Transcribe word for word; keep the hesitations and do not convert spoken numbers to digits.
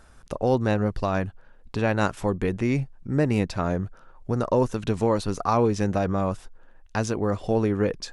The old man replied, "Did I not forbid thee? Many a time, when the oath of divorce was always in thy mouth, as it were holy writ.